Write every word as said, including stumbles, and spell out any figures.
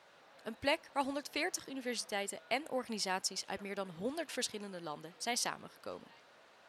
Een plek waar honderdveertig universiteiten en organisaties uit meer dan honderd verschillende landen zijn samengekomen.